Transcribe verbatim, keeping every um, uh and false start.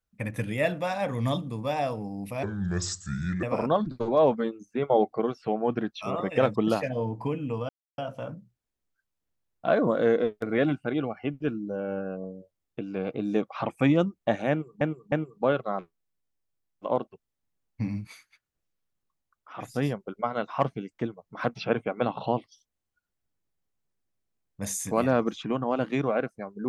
كانت الريال بقى رونالدو بقى وفاهم ناس تقيلة. بقى. رونالدو بقى وبنزيما وكروس ومودريتش اه والرجاله يا كلها. باشا وكله بقى فاهم. ايوه، آه، الريال الفريق الوحيد اللي اللي, اللي حرفيا اهان اهان أهان بايرن على الارض. حرفيا بالمعنى الحرفي للكلمه، ما حدش عارف يعملها خالص، بس ولا يعني برشلونه ولا غيره عارف يعملوها.